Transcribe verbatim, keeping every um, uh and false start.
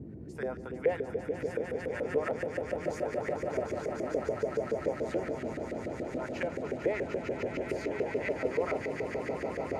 Stai alto livello, allora a certo livello, allora